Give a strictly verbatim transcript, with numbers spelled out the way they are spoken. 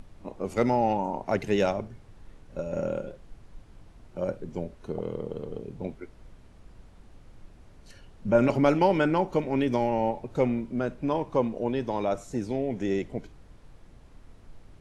vraiment agréable. Euh, ouais, donc, euh, donc, ben normalement maintenant comme on est dans, comme maintenant comme on est dans la saison des compétitions